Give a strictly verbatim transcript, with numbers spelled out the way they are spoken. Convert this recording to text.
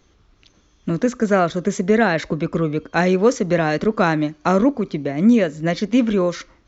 Ну ты сказала, что ты собираешь кубик Рубик, а его собирают руками, а рук у тебя нет, значит и врешь.